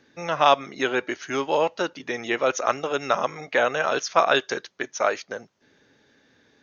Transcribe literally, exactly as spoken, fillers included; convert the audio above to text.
haben ihre Befürworter, die den jeweils anderen Namen gerne als veraltet bezeichnen.